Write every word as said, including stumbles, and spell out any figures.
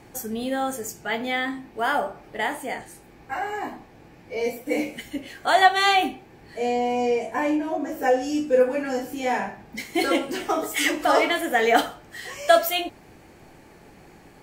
Estados Unidos, España. Wow, gracias. Ah, este. Hola, May. Eh, ay, no, me salí, pero bueno, decía top, top cinco. Todavía no se salió. Top cinco.